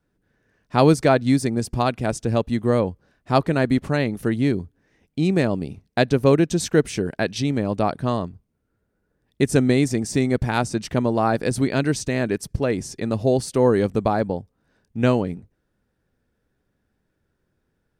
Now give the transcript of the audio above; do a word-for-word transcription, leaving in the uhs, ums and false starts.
How is God using this podcast to help you grow? How can I be praying for you? Email me at devoted to scripture at gmail dot com. It's amazing seeing a passage come alive as we understand its place in the whole story of the Bible, knowing